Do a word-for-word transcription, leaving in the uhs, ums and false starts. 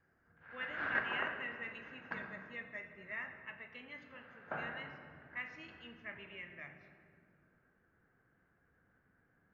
Pueden variar desde edificios de cierta entidad a pequeñas construcciones casi infraviviendas.